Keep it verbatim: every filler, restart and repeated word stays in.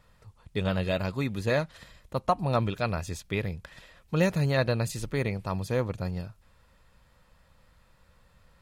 Dengan agak ragu, ibu saya tetap mengambilkan nasi sepiring. Melihat hanya ada nasi sepiring, tamu saya bertanya,